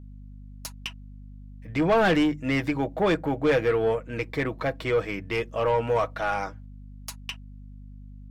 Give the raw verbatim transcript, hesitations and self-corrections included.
Diwali nĩ thigũkũ ĩkũngũyagĩrwo nĩ kĩruka kĩa ũhĩndĩ oro mwaka.